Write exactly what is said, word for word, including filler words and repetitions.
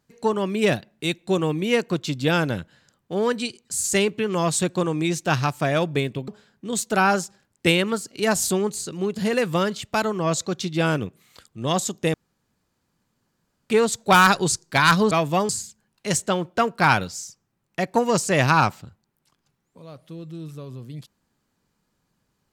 Economia, economia cotidiana, onde sempre nosso economista Rafael Bento nos traz temas e assuntos muito relevantes para o nosso cotidiano. Nosso tema é que os, os carros Galvão estão tão caros. É com você, Rafa. Olá a todos, aos ouvintes.